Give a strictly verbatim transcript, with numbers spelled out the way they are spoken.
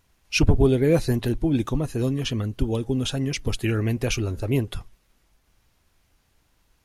Su popularidad entre el público macedonio se mantuvo algunos años posteriormente a su lanzamiento.